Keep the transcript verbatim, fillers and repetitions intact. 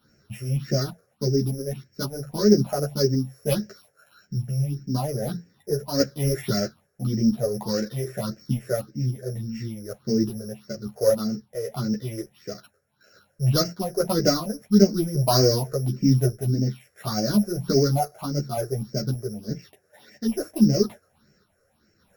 G sharp fully diminished seventh chord italicizing six, B minor is on A sharp leading tone chord, A sharp, C sharp, E, and G, a fully diminished seventh chord on A, on A sharp. Just like with our dominants, we don't really borrow from the keys of diminished triads, and so we're not tonicizing seven diminished. And just a note,